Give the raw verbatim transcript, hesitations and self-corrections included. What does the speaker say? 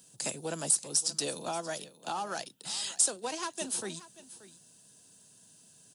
Okay, what am I supposed to do? All right, all right. So what happened for you?